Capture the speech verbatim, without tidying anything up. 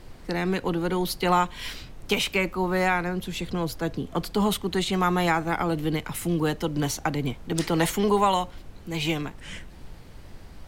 které mi odvedou z těla těžké kovy a nevím, co všechno ostatní. Od toho skutečně máme jádra a ledviny a funguje to dnes a denně. Kdyby to nefungovalo, nežijeme.